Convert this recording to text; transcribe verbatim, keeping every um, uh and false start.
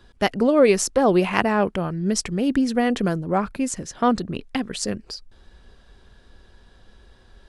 That glorious spell we had out on Mister Maybe's ranch among the Rockies has haunted me ever since.